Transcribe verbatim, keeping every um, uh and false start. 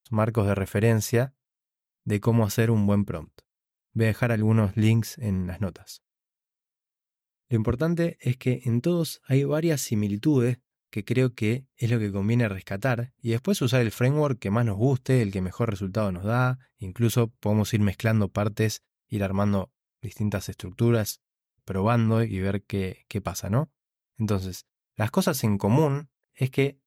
marcos de referencia de cómo hacer un buen prompt. Voy a dejar algunos links en las notas. Lo importante es que en todos hay varias similitudes que creo que es lo que conviene rescatar y después usar el framework que más nos guste, el que mejor resultado nos da. Incluso podemos ir mezclando partes, ir armando distintas estructuras, probando y ver qué, qué pasa, ¿no? Entonces, las cosas en común es que